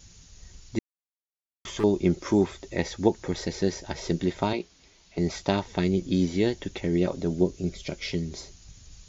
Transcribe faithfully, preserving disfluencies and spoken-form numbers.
This is also improved as work processes are simplified and staff find it easier to carry out the work instructions.